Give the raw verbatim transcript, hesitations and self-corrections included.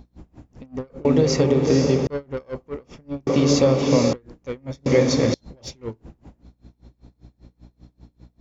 In the older sedentary people, the output of new T cells from the thymus glands was low.